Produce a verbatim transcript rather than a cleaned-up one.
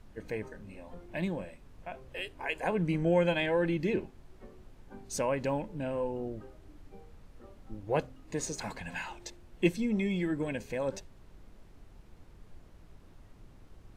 your favorite meal. Anyway, I, I, that would be more than I already do. So I don't know what this is talking about. If you knew you were going to fail it,